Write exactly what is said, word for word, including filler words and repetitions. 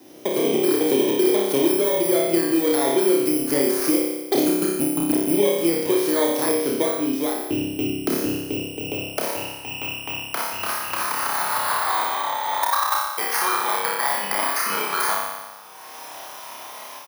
So we gonna be up here doing our real D J shit. You up here pushing all types of buttons like... It's sort of like a bad dance move or something.